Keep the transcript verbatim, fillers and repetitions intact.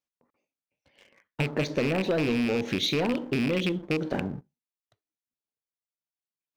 El castellà és la llengua oficial i més important.